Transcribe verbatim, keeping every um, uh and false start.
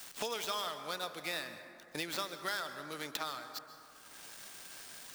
Fuller's arm went up again, and he was on the ground removing ties.